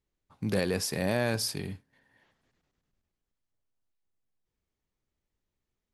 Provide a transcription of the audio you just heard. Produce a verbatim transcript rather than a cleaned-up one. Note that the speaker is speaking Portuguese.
Um D L S S.